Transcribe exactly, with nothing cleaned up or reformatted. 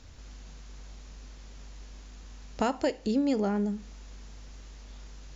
папа и милана